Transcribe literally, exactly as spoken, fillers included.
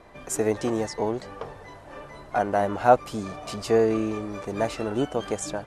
seventeen years old, and I'm happy to join the National Youth Orchestra